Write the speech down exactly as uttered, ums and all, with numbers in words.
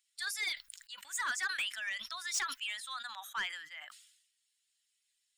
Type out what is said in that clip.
就是也不是好像每个人都是像别人说的那么坏，对不对？